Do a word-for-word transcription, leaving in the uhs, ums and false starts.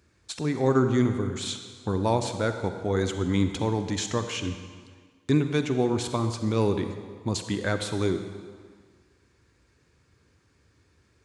vastly ordered universe, where loss of equipoise would mean total destruction, individual responsibility must be absolute.